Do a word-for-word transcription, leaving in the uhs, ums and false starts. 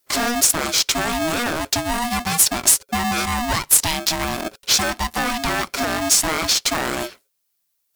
Go slash join now to know your business, no matter what stage you're in. shopify dot com slash join.